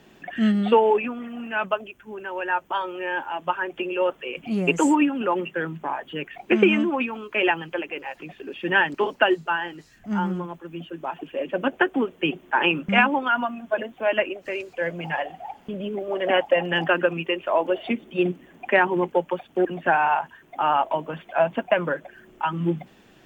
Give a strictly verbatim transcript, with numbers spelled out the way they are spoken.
Mm-hmm. So, yung nabanggit ho na wala pang uh, bahanting lote, yes. ito ho yung long-term projects. Kasi mm-hmm. yun ho yung kailangan talaga nating solusyonan. Total ban mm-hmm. ang mga provincial buses sa EDSA, but that will take time. Mm-hmm. Kaya ho nga, Ma'am Valenzuela Interim Terminal, hindi ho muna natin gagamitin sa August fifteenth, kaya ho mapopostpone sa uh, August, uh, September ang move